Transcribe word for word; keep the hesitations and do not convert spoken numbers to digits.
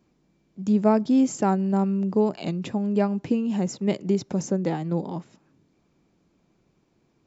Devagi Sanmugam and Chow Yian Ping has met this person that I know of